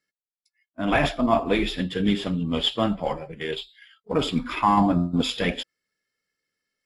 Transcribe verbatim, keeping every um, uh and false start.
And last but not least, and to me some of the most fun part of it is, what are some common mistakes